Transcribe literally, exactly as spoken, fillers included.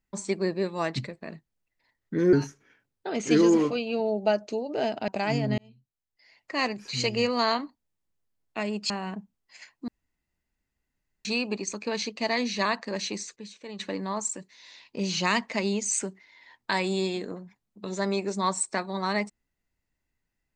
Consigo beber vodka, cara. Isso. Não, esses dias eu fui Eu. em Ubatuba, a praia, né? Hum, Cara, cheguei sim. lá, aí tinha gengibre, só que eu achei que era jaca, eu achei super diferente. Falei, nossa, é jaca isso? Aí o- os amigos nossos que estavam lá, né?